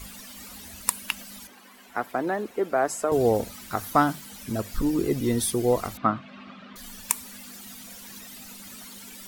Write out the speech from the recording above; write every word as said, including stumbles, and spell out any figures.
Afanan ebaasa wɔ afa na puw ebien nso wɔ afa.